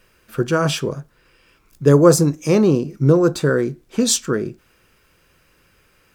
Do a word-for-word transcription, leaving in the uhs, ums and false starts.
for Joshua. There wasn't any military history